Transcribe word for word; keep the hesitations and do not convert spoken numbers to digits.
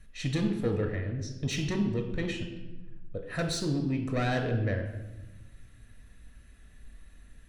She didn't fold her hands, and she didn't look patient, but absolutely glad and merry.